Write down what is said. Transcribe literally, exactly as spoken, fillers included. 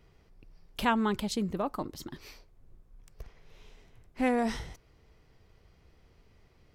kan man kanske inte vara kompis med? Uh,